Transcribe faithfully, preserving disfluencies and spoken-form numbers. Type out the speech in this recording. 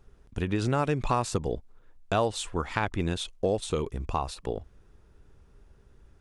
But it is not impossible, else were happiness also impossible.